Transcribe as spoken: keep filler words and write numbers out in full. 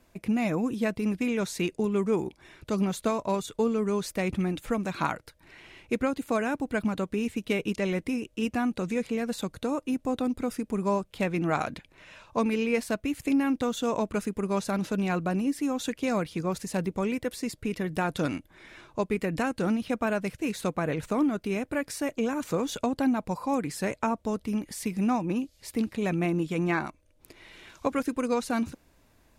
εκ νέου για την δήλωση Uluru, το γνωστό ως Uluru Statement from the Heart. Η πρώτη φορά που πραγματοποιήθηκε η τελετή ήταν το δύο χιλιάδες οκτώ υπό τον Πρωθυπουργό Kevin Rudd. Ομιλίες απίφθηναν τόσο ο Πρωθυπουργός Άνθονι Αλμπανίζη όσο και ο αρχηγός της αντιπολίτευσης Peter Dutton. Ο Peter Dutton είχε παραδεχθεί στο παρελθόν ότι έπραξε λάθος όταν αποχώρησε από την συγνώμη στην κλεμμένη γενιά. Ο Πρωθυπουργός Άνθονι